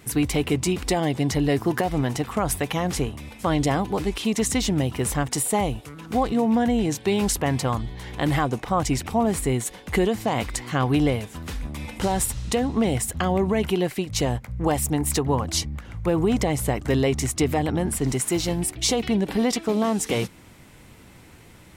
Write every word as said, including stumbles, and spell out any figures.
As we take a deep dive into local government across the county, find out what the key decision makers have to say, what your money is being spent on, and how the party's policies could affect how we live. Plus, don't miss our regular feature, Westminster Watch, where we dissect the latest developments and decisions shaping the political landscape